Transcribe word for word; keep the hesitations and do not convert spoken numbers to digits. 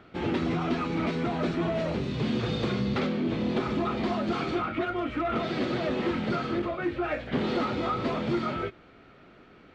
Takie muszle robić, nie pomyśleć, tak, tak, tak,